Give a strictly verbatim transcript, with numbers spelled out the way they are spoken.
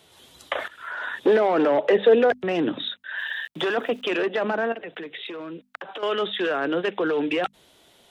No, no, eso es lo de menos. Yo lo que quiero es llamar a la reflexión a todos los ciudadanos de Colombia